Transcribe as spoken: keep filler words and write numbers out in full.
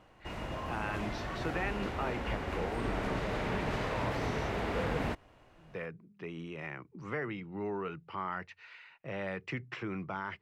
And so then I kept going across the, the uh, very rural part uh, to Clunback.